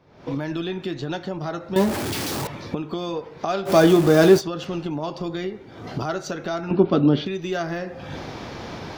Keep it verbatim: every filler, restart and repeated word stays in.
Mandolin के जनक हैं भारत में। उनको अल्प आयु बयालीस वर्ष में उनकी मौत हो गई। भारत सरकार ने उनको पद्मश्री दिया है।